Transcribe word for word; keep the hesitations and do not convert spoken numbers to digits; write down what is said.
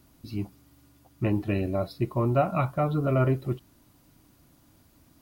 mentre la seconda a causa della retrocessione.